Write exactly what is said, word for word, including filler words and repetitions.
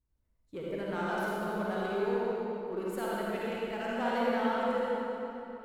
எத்தனை நாளா சுத்தம் பண்ணலையோ, குளிர்சாதன பெட்டி திறந்தாலே நாளுது.